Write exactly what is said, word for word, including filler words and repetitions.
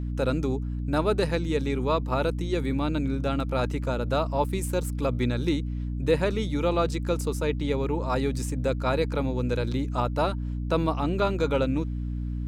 ಹತ್ತರಂದು ನವದೆಹಲಿಯಲ್ಲಿರುವ ಭಾರತೀಯ ವಿಮಾನ ನಿಲ್ದಾಣ ಪ್ರಾಧಿಕಾರದ ಆಫೀಸರ್ಸ್ ಕ್ಲಬ್ಬಿನಲ್ಲಿ ದೆಹಲಿ ಯುರಾಲಜಿಕಲ್ ಸೊಸೈಟಿಯವರು ಆಯೋಜಿಸಿದ್ದ ಕಾರ್ಯಕ್ರಮವೊಂದರಲ್ಲಿ ಆತ ತಮ್ಮ ಅಂಗಾಂಗಗಳನ್ನು